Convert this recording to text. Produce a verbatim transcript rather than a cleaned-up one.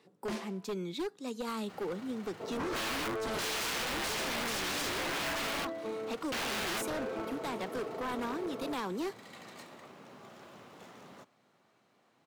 Cuộc hành trình rất là dài của nhân vật chính. Hãy cùng tìm hiểu xem chúng ta đã vượt qua nó như thế nào nhé.